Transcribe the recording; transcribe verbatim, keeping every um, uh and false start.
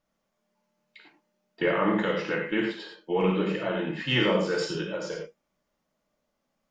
Der Anker-Schlepplift wurde durch einen Vierersessel ersetzt.